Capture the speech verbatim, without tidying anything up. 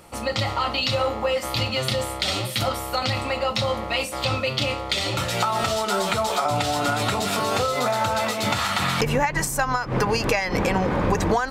With the audio waves to your system, so sonic make a full bass drum be kicking. I wanna go, I wanna go for a ride. If you had to sum up the weekend in with one